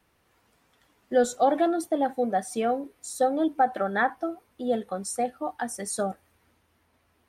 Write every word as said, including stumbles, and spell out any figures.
Los órganos de la Fundación son el Patronato y el Consejo Asesor.